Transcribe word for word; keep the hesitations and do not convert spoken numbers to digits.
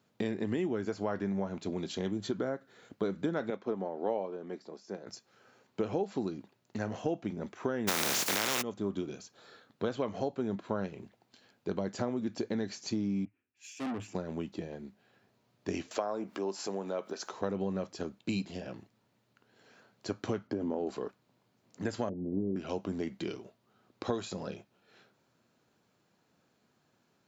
And in many ways, that's why I didn't want him to win the championship back. But if they're not going to put him on Raw, then it makes no sense. But hopefully, and I'm hoping, I'm praying on this, and I don't know if they'll do this, but that's why I'm hoping and praying that by the time we get to N X T SummerSlam weekend, they finally build someone up that's credible enough to beat him, to put them over. And that's why I'm really hoping they do, personally.